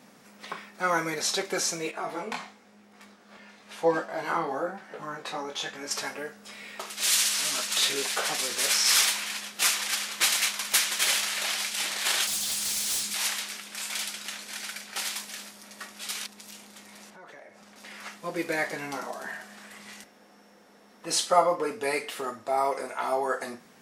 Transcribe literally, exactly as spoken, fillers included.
Now I'm going to stick this in the oven for an hour, or until the chicken is tender. I want to cover this. We'll be back in an hour. This probably baked for about an hour and